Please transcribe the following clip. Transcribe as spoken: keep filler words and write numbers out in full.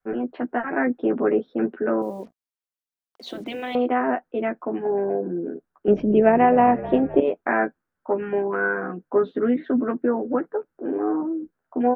comida chatarra que, por ejemplo, su tema era, era como mm, incentivar a la gente a como a construir su propio huerto, como, como